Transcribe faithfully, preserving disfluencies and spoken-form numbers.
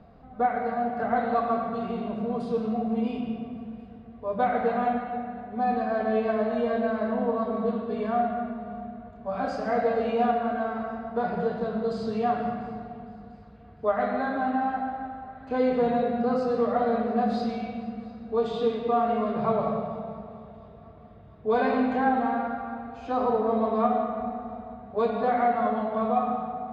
بعد أن تعلقت به نفوس المؤمنين، وبعد أن ملأ ليالينا نورا بالقيام، وأسعد أيامنا بهجة بالصيام، وعلمنا كيف ننتصر على النفس والشيطان والهوى. ولئن كان شهر رمضان ودعنا وانقضى